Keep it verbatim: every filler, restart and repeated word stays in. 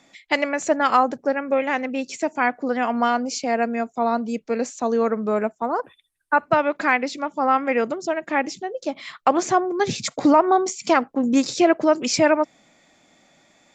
Hani mesela aldıklarım böyle hani bir iki sefer kullanıyor aman işe yaramıyor falan deyip böyle salıyorum böyle falan. Hatta böyle kardeşime falan veriyordum. Sonra kardeşim dedi ki abla sen bunları hiç kullanmamışken bir iki kere kullanıp işe yaramaz